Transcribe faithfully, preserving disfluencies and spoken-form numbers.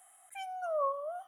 จริงเหรอ